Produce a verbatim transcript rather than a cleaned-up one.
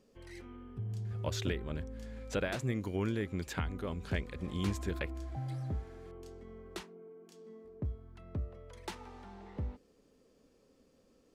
og slaverne. Så der er sådan en grundlæggende tanke omkring, at den eneste rigtige...